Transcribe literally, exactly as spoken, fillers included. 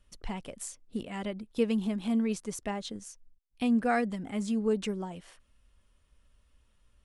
packets," he added, giving him Henry's dispatches, "and guard them as you would your life."